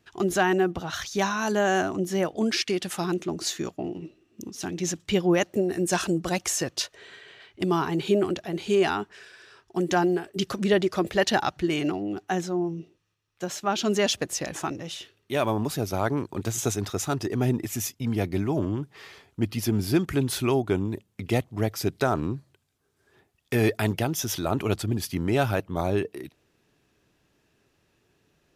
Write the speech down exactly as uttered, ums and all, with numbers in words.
und seine brachiale und sehr unstete Verhandlungsführung. Sozusagen diese Pirouetten in Sachen Brexit, immer ein Hin und ein Her und dann die, wieder die komplette Ablehnung. Also das war schon sehr speziell, fand ich. Ja, aber man muss ja sagen, und das ist das Interessante, immerhin ist es ihm ja gelungen, mit diesem simplen Slogan Get Brexit Done, äh, ein ganzes Land oder zumindest die Mehrheit mal